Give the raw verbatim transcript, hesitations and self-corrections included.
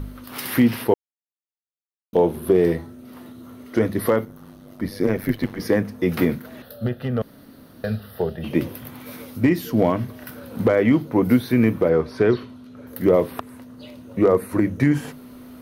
feed for of uh, twenty-five percent, fifty percent again, making up for the day. This one, by you producing it by yourself, you have you have reduced